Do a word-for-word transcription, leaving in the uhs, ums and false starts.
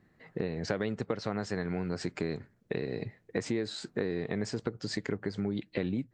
Eh, o sea, veinte personas en el mundo, así que eh, eh, sí es, eh, en ese aspecto sí creo que es muy elite.